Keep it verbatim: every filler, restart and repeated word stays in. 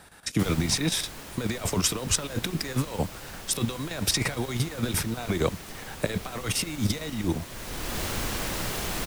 τις κυβερνήσεις με διάφορους τρόπους, αλλά τούτη εδώ στον τομέα ψυχαγωγία, δελφινάριο, ε, παροχή γέλιου,